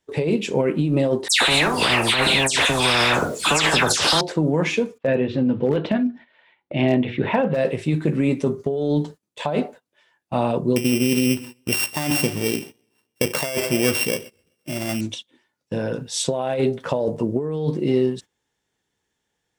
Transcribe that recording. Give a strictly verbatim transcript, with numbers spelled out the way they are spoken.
page or email to and right next to uh, a call to worship that is in the bulletin. And if you have that, if you could read the bold type, uh, we'll be reading responsively the call to worship. And the slide called "The World is